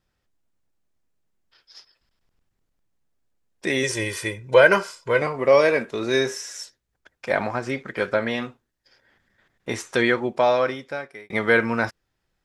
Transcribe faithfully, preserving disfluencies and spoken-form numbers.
Sí, sí, sí. Bueno, bueno, brother, entonces quedamos así porque yo también estoy ocupado ahorita, que en verme una